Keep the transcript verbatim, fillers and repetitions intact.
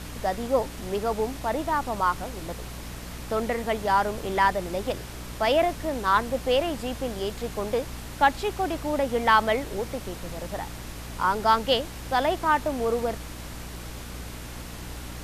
கதியோ மிகவும் பரிதாபமாக உள்ளது. தொண்டர்கள் யாரும் இல்லாத நிலையில் பெயருக்கு நான்கு பேரை ஜீப்பில் ஏற்றிக்கொண்டு கட்சி கொடி கூட இல்லாமல் ஓட்டு கேட்டு வருகிறார். ஆங்காங்கே தலை காட்டும் ஒருவர்